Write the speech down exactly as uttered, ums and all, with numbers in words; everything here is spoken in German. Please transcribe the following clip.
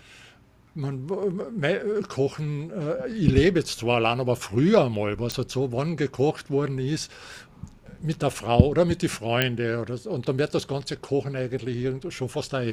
Man, kochen, ich lebe jetzt zwar allein, aber früher mal, was halt so, wann gekocht worden ist, mit der Frau oder mit den Freunden. Oder, und dann wird das ganze Kochen eigentlich schon fast eine